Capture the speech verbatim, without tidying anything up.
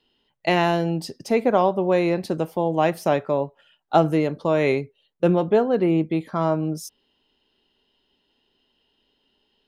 and take it all the way into the full life cycle of the employee. The mobility becomes